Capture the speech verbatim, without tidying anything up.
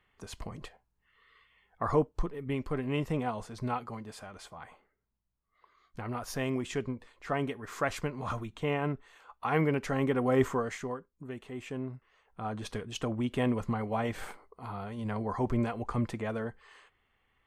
this point. Our hope put, being put in anything else is not going to satisfy. Now, I'm not saying we shouldn't try and get refreshment while we can. I'm going to try and get away for a short vacation, uh, just a, just a weekend with my wife. Uh, you know, we're hoping that will come together.